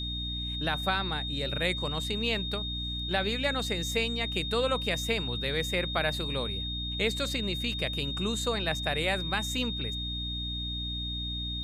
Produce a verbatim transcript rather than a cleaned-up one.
la fama y el reconocimiento, la Biblia nos enseña que todo lo que hacemos debe ser para su gloria. Esto significa que incluso en las tareas más simples,